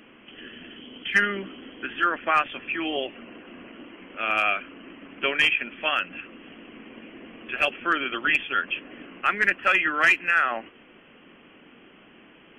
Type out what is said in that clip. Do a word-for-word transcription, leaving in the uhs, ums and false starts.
to the Zero Fossil Fuel uh, donation fund to help further the research. I'm going to tell you right now,